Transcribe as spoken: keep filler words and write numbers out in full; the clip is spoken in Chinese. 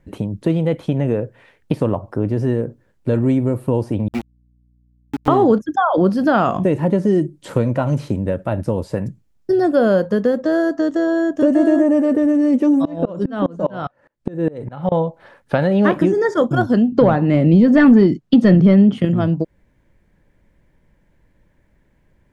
听最近在听那个一首老歌，就是 The River Flows in You。哦，我知道，我知道，对，它就是纯钢琴的伴奏声。是那个哒哒哒哒哒哒，对对对对对对对对对，就是那首，我知道，我知道，对对对。然后反正因为，可是那首歌很短呢，你就这样子一整天循环播。